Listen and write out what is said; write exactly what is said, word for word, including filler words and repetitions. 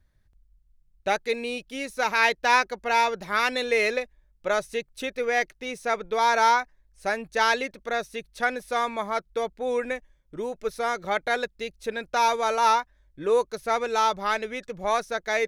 तकनीकी सहायताक प्रावधान लेल प्रशिक्षित व्यक्तिसब द्वारा सञ्चालित प्रशिक्षणसँ महत्वपूर्ण रूपसँ घटल तीक्ष्णतावला लोकसब लाभान्वित भऽ सकथि।